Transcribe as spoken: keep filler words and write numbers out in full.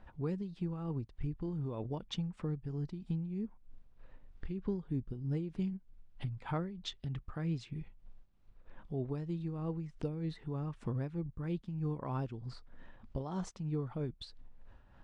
Whether you are with people who are watching for ability in you, people who believe in, encourage, and praise you, or whether you are with those who are forever breaking your idols, blasting your hopes,